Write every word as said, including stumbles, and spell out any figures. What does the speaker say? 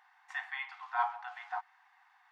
Esse efeito do W também tá